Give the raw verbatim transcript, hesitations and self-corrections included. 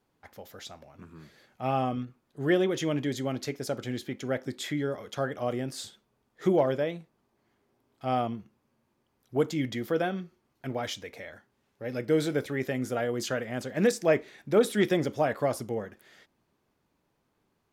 impactful for someone. Mm-hmm. Um, really what you want to do is you want to take this opportunity to speak directly to your target audience. Who are they? Um, what do you do for them? And why should they care? Right? Like those are the three things that I always try to answer. And this, like those three things apply across the board.